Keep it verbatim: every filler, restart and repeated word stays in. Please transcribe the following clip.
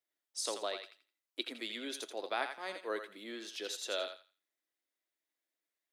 So, like, it can be used to pull the back line, or it can be used just to